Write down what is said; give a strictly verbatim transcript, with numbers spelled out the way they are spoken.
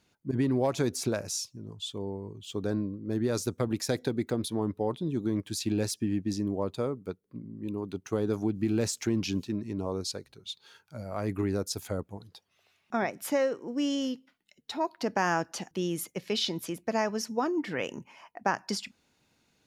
Maybe in water, it's less, you know. So so then maybe as the public sector becomes more important, you're going to see less P P Ps in water, but, you know, the trade-off would be less stringent in, in other sectors. Uh, I agree, that's a fair point. All right. So we talked about these efficiencies, but I was wondering about distribution.